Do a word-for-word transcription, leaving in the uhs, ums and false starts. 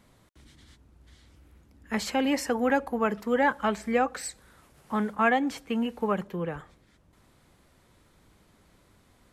Això li assegura cobertura als llocs on Orange tingui cobertura.